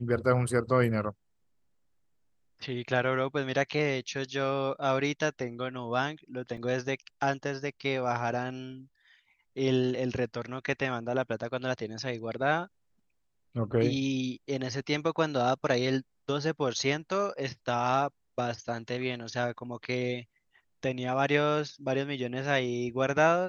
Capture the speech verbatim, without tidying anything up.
inviertes un cierto dinero. Sí, claro, bro. Pues mira que de hecho yo ahorita tengo Nubank, lo tengo desde antes de que bajaran el, el retorno que te manda la plata cuando la tienes ahí guardada. Ok, Y en ese tiempo cuando daba por ahí el doce por ciento estaba bastante bien. O sea, como que tenía varios, varios millones ahí guardados